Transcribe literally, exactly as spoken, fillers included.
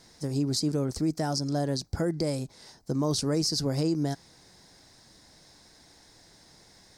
He received over three thousand letters per day. The most racist were hate mail.